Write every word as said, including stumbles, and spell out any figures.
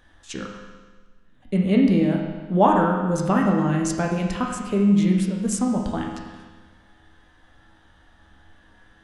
Sure. In India, water was vitalized by the intoxicating juice of the soma plant.